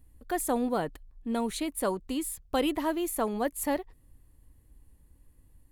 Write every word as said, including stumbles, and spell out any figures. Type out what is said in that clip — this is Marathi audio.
क संवत नऊशे चौतीस परिधावी संवत्सर